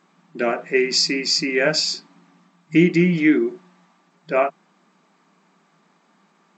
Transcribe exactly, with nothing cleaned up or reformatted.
dot a c c s e d u dot